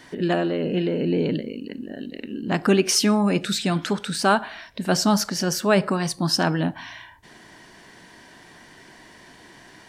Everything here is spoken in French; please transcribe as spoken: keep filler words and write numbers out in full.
la, les, les, les, les, la collection et tout ce qui entoure tout ça, de façon à ce que ça soit éco-responsable.